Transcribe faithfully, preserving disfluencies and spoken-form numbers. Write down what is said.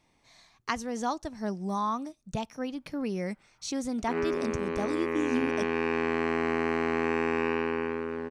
As a result of her long, decorated career, she was inducted into the W V U